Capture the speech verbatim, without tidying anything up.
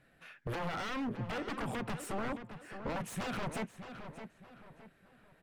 והעם די בכוחות עצמו מצליח לצאת